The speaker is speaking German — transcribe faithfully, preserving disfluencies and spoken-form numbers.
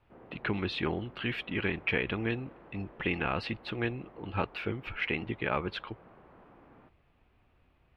Die Kommission trifft ihre Entscheidungen in Plenarsitzungen und hat fünf ständige Arbeitsgruppen.